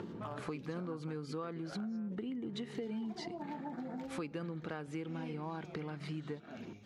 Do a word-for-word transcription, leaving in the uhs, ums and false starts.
Foi dando aos meus olhos um brilho diferente. Foi dando um prazer maior pela vida.